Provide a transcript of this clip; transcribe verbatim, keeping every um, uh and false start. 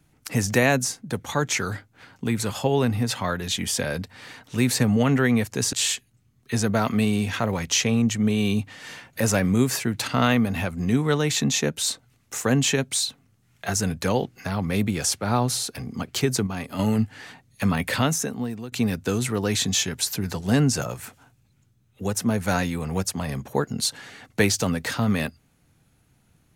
His dad's departure leaves a hole in his heart, as you said, leaves him wondering if this is about me. How do I change me as I move through time and have new relationships, friendships, as an adult, now maybe a spouse and my kids of my own? Am I constantly looking at those relationships through the lens of what's my value and what's my importance based on the comment